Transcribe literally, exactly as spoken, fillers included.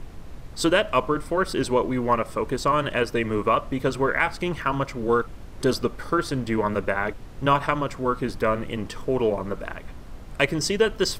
So that upward force is what we want to focus on as they move up, because we're asking how much work does the person do on the bag, not how much work is done in total on the bag. I can see that this